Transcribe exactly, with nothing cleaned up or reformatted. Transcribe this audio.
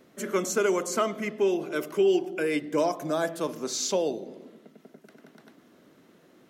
To consider what some people have called a dark night of the soul.